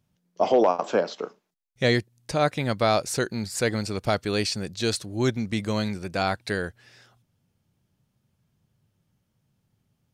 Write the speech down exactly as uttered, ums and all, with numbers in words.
a whole lot faster. Yeah, you're talking about certain segments of the population that just wouldn't be going to the doctor